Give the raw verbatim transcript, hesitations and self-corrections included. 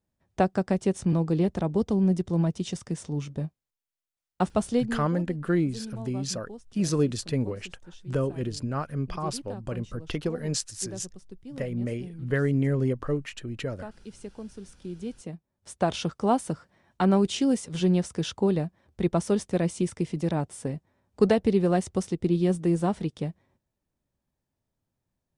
так как отец много лет работал на дипломатической службе. The common degrees of these are easily distinguished, though it is not impossible, but in particular instances, they may very nearly approach to each other. Как и все консульские дети, в старших классах она училась в Женевской школе при посольстве Российской Федерации, куда перевелась после переезда из Африки.